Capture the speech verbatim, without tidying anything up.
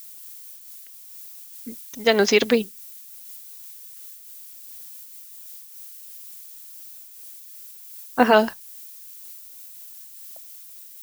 Ya no sirve. Ajá.